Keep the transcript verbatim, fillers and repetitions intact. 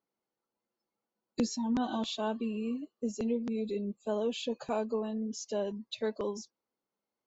Usama Al-Shaabi is interviewed in fellow Chicagoan stud Turkel's